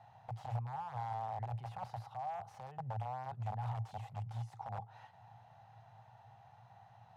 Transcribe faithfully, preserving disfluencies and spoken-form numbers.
Effectivement, euh, la question ce sera celle de, du narratif, du discours.